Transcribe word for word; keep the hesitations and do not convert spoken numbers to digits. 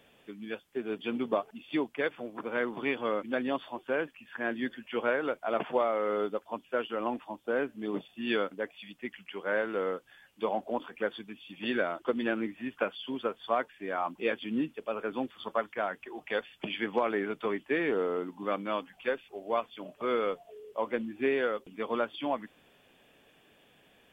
de l'université de Djendouba. Ici au K E F, on voudrait ouvrir une alliance française qui serait un lieu culturel, à la fois euh, d'apprentissage de la langue française, mais aussi euh, d'activités culturelles, euh, de rencontres avec la société civile, comme il en existe à Sousse, à Sfax et à, et à Tunis. Il n'y a pas de raison que ce ne soit pas le cas au K E F. Puis je vais voir les autorités, euh, le gouverneur du K E F, pour voir si on peut euh, organiser euh, des relations avec